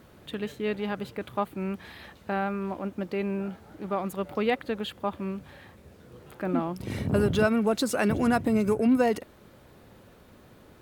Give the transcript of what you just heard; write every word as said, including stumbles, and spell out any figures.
Natürlich hier, die habe ich getroffen ähm, und mit denen über unsere Projekte gesprochen. Genau. Also Germanwatch ist eine unabhängige Umwelt-